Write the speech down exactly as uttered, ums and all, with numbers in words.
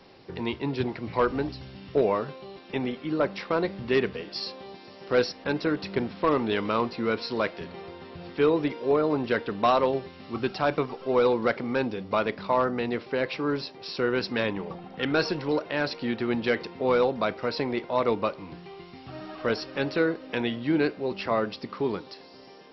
in the engine compartment, or in the electronic database. Press Enter to confirm the amount you have selected. Fill the oil injector bottle with the type of oil recommended by the car manufacturer's service manual. A message will ask you to inject oil by pressing the auto button. Press Enter and the unit will charge the coolant.